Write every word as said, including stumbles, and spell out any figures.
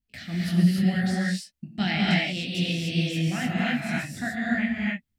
comes with force, but it is my partner